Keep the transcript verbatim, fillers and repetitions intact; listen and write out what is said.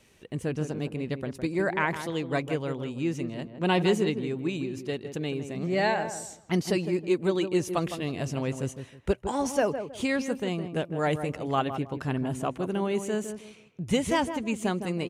And so it doesn't make any difference. But you're actually regularly using it. When I visited you, we used it. It's amazing. Yes. And so you, it really is functioning as an oasis. But also, here's the thing that where I think a lot of people kind of mess up with an oasis. This has to be something that